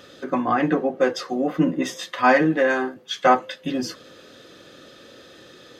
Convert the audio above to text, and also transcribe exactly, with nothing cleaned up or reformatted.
Die Gemeinde Robertshofen ist Teil der Stadt Ilshofen.